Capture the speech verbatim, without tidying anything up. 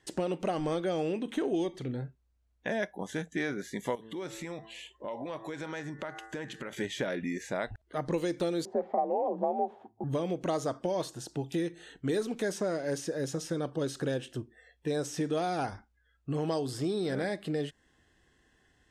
pano pra manga um do que o outro, né? É, com certeza, assim, faltou assim um, alguma coisa mais impactante pra fechar ali, saca? Aproveitando isso que você falou, vamos, vamos pras apostas, porque mesmo que essa, essa, essa cena pós-crédito tenha sido a ah, normalzinha, é. né? Que nem a gente